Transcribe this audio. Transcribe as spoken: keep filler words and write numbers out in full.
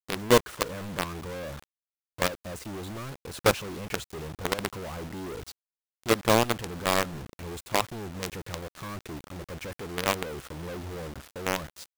they looked for M. Danglars, but as he was not especially interested in poetical ideas, he had gone into the garden and was talking with Major Cavalcanti on the projected railway from Leghorn to Florence.